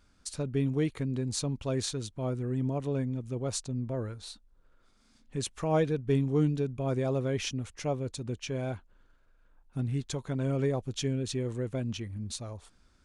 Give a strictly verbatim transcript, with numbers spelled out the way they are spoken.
had been weakened in some places by the remodelling of the western boroughs. His pride had been wounded by the elevation of Trevor to the chair, and he took an early opportunity of revenging himself.